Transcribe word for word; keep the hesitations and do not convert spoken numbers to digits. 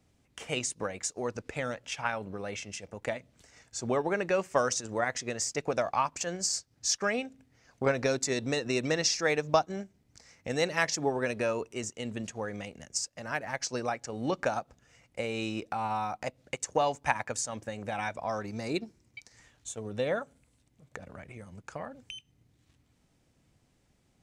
case breaks or the parent-child relationship, okay? So where we're going to go first is we're actually going to stick with our options screen. We're going to go to admit the administrative button, and then actually where we're going to go is inventory maintenance. And I'd actually like to look up a, uh, a twelve pack of something that I've already made. So we're there. I've got it right here on the card.